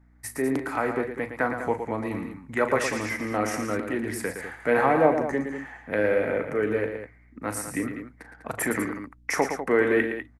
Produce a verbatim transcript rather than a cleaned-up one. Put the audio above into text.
İsteğini kaybetmekten korkmalıyım. Ya başıma şunlar şunlar gelirse. Ben hala bugün e, böyle nasıl diyeyim, atıyorum çok böyle